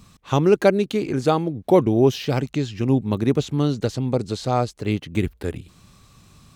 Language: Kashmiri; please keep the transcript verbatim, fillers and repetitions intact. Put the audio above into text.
حملہٕ کرنہٕ کہِ اِلزامُک گۄڈ اوس شہرٕ کِس جنوٗب مغربس منٛز دسمبر زٕساس ترٛےٚ ہٕچ گِرِفتٲری۔